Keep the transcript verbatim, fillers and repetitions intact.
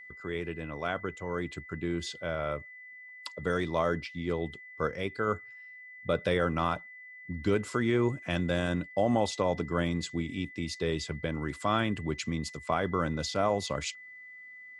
created in a laboratory to produce a, a very large yield per acre, but they are not good for you. And then almost all the grains we eat these days have been refined, which means the fiber in the cells are